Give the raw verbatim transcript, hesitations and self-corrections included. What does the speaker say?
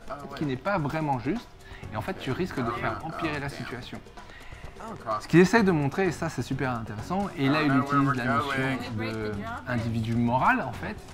ah, ouais. qui n'est pas vraiment juste. Et en fait, tu risques de faire empirer la situation. Ce qu'il essaie de montrer, et ça c'est super intéressant, et là il utilise la notion d'individu moral en fait,